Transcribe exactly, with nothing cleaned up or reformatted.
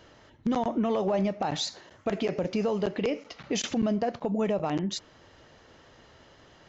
No, no la guanya pas, perquè a partir del decret és fomentat com ho era abans.